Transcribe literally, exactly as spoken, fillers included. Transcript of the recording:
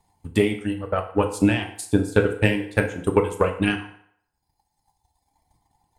daydream about what's next instead of paying attention to what is right now.